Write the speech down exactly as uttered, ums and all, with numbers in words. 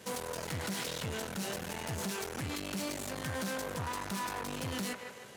Sugar has a reason why we live.